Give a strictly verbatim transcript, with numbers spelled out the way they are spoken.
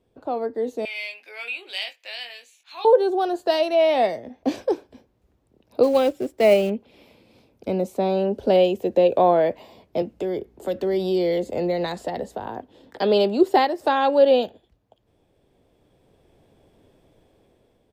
coworker saying, girl, you left us. Who just want to stay there? Who wants to stay in the same place that they are in three, for three years and they're not satisfied? I mean, if you satisfied with it,